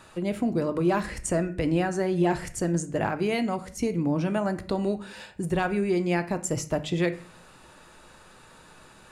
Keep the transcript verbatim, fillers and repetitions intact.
nefunguje, lebo ja chcem peniaze, ja chcem zdravie, no chcieť môžeme, len k tomu zdraviu je nejaká cesta. Čiže